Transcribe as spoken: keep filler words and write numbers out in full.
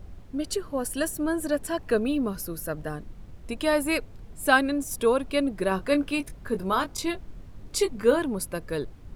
مےٚ چھ حوصلس منٛز رژھاہ کمی محسوس سپدان تکیاز سانین سٹور کین گراکن کِتھۍ خدمات چھ چھ غیر مستقل۔